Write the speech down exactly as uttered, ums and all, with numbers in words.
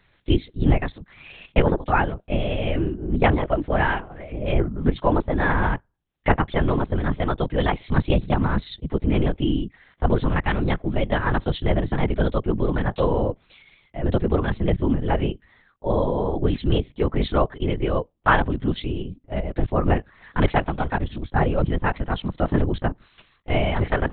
της γυναίκας του. Εγώ θα πω το άλλο. Ε, για μια ακόμη φορά ε, βρισκόμαστε να καταπιανόμαστε με ένα θέμα το οποίο ελάχιστη σημασία έχει για μας, υπό την έννοια ότι θα μπορούσαμε να κάνουμε μια κουβέντα αν αυτό συνέβαινε σε ένα επίπεδο το οποίο μπορούμε να το, με το οποίο μπορούμε να συνδεθούμε. Δηλαδή, ο Will Smith και ο Chris Rock είναι δύο πάρα πολύ πλούσιοι ε, performer. Ανεξάρτητα από το αν κάποιος τους γουστάρει ή όχι, δεν θα εξετάσουμε αυτό, θα είναι γούστα. Ε, ανεξάρτητα